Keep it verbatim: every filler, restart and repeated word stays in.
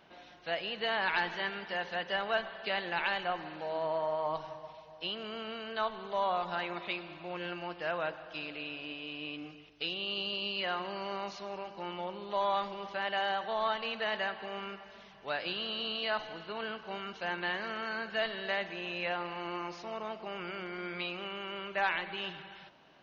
فإذا عزمت فتوكل على الله إن الله يحب المتوكلين إن ينصركم الله فلا غالب لكم وإن يخذلكم فمن ذا الذي ينصركم من بعده